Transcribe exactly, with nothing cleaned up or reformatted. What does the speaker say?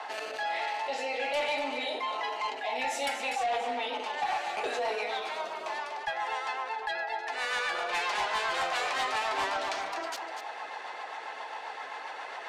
is irritating me and he sees this as me.